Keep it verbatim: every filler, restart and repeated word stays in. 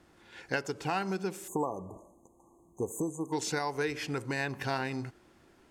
At the time of the flood, the physical salvation of mankind